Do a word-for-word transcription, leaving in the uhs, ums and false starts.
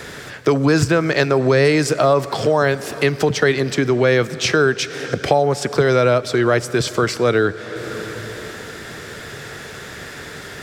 The wisdom and the ways of Corinth infiltrate into the way of the church, and Paul wants to clear that up, so he writes this first letter.